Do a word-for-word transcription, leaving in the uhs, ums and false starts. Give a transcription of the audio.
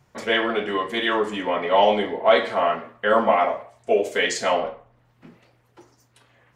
Today we're going to do a video review on the all-new Icon Air Model full face helmet.